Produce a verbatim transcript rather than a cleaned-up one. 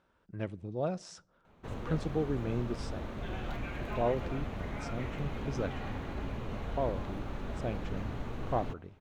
Nevertheless, the principle remained the same. Equality sanctioned possession. Equality sanctioned property.